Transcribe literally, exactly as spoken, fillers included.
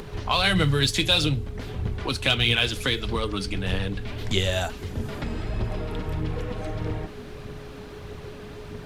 All I remember is two thousand was coming, and I was afraid the world was going to end. Yeah.